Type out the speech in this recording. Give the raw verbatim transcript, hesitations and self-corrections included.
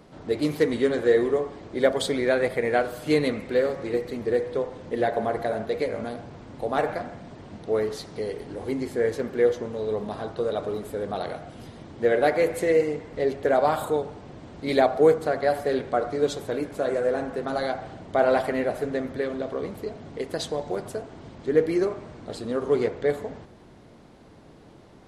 de quince millones de euros y la posibilidad de generar cien empleos directos e indirectos en la comarca de Antequera, una comarca pues que los índices de desempleo son uno de los más altos de la provincia de Málaga. De verdad que este es el trabajo y la apuesta que hace el Partido Socialista y Adelante Málaga para la generación de empleo en la provincia. ¿Esta es su apuesta? Yo le pido al señor Ruiz Espejo